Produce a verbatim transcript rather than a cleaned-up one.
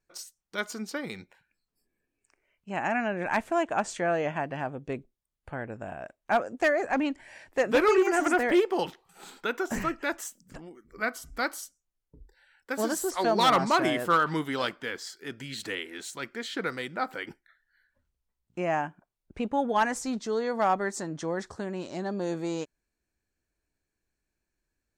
That's, that's insane. Yeah, I don't know. I feel like Australia had to have a big part of that. Uh, there is, I mean, the, the they don't even have enough there... people. That, that's like that's that's that's that's well, this was a lot of money for a movie like this these days. Like this should have made nothing. Yeah, people want to see Julia Roberts and George Clooney in a movie.